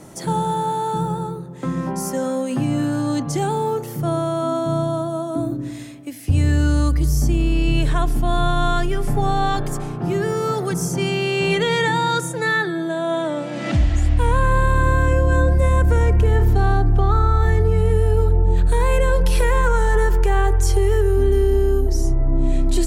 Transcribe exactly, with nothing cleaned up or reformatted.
tall, so you don't fall. If you could see how far you've walked, you would see that all's not lost. I will never give up on you. I don't care what I've got to lose.